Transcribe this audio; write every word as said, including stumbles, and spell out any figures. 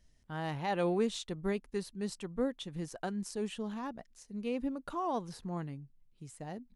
I had a wish to break this Mister Birch of his unsocial habits, and gave him a call this morning," he said.